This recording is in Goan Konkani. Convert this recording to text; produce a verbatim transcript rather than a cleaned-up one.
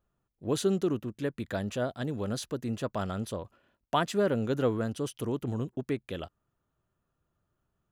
वसंत ऋतूंतल्या पिकांच्या आनी वनस्पतींच्या पानांचो, पाचव्या रंगद्रव्याचो स्रोत म्हणून उपेग केला.